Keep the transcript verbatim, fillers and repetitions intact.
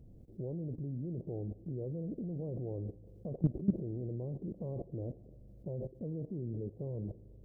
one in a blue uniform, the other in a white one, are competing in a martial arts match as a referee looks on.